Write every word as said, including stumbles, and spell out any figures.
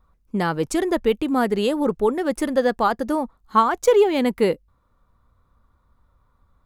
நான் வெச்சிருந்த பெட்டி மாதிரியே ஒரு பொண்ணு வெச்சிருந்தத பாத்ததும் ஆச்சரியம் எனக்கு.